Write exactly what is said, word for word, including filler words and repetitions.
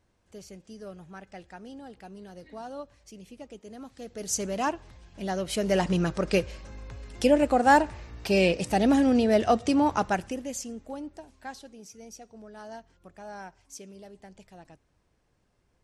Este sentido nos marca el camino, el camino adecuado, significa que tenemos que perseverar en la adopción de las mismas, porque quiero recordar que estaremos en un nivel óptimo a partir de cincuenta casos de incidencia acumulada por cada cien mil habitantes cada catorce.